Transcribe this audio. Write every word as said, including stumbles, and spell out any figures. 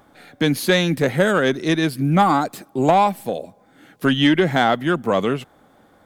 been saying to Herod, "It is not lawful for you to have your brother's